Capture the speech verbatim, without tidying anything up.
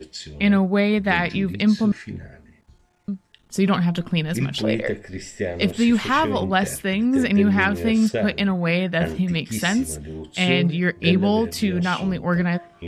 in a way that you've implemented, so you don't have to clean as much later. If you have less things and you have things put in a way that makes sense and you're able to not only organize